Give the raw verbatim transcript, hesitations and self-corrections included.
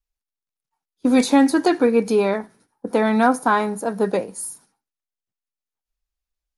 He returns with the Brigadier, but there are no signs of the base.